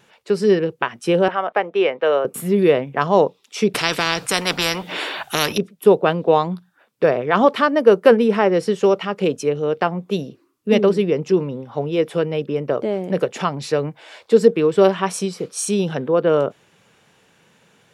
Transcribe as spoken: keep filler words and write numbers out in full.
就是把结合他们饭店的资源，然后去开发在那边呃一做观光。对，然后他那个更厉害的是说，他可以结合当地。因为都是原住民、嗯、红叶村那边的那个创生，就是比如说他吸吸引很多的